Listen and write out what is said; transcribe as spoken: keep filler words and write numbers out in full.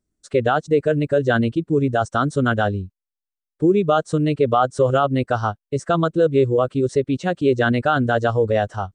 उसके दाज देकर निकल जाने की पूरी दास्तान सुना डाली। पूरी बात सुनने के बाद सोहराब ने कहा, इसका मतलब ये हुआ कि उसे पीछा किए जाने का अंदाजा हो गया था।